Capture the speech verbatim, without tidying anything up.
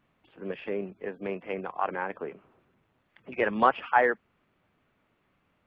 so the machine is maintained automatically. You get a much higher